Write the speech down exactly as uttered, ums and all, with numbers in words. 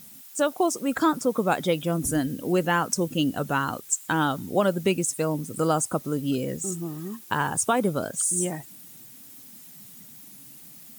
So, of course, we can't talk about Jake Johnson without talking about um, one of the biggest films of the last couple of years, mm-hmm. uh, Spider-Verse. Yes.